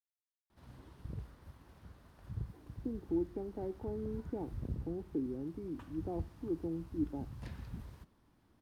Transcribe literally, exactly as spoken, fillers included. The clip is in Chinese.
信徒将该观音像从水源地移到寺中祭拜。